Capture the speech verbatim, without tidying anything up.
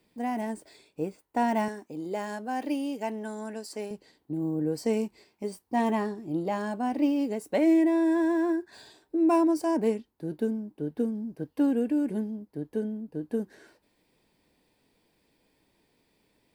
Estará en la barriga, no lo sé, no lo sé. Estará en la barriga, espera. Vamos a ver. Tutun, tutun, tutururun, tutun, tutun.